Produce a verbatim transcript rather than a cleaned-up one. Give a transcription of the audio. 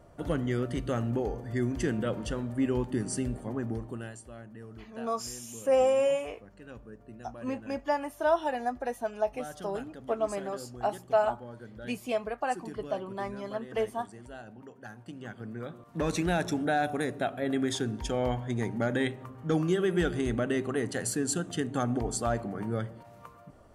Nếu còn nhớ thì toàn bộ hướng chuyển động trong video tuyển sinh khóa mười bốn của Nightstyle đều được tạo no nên bởi và kết hợp với tính năng ba D mi, mi plan es trabajar en la empresa en la que estoy, por lo menos hasta diciembre para concretar un año en la empresa. Diễn ra ở mức độ đáng kinh ngạc hơn nữa. Đó chính là chúng ta có thể tạo animation cho hình ảnh ba D, đồng nghĩa với việc hình ảnh ba D có thể chạy xuyên suốt trên toàn bộ slide của mọi người.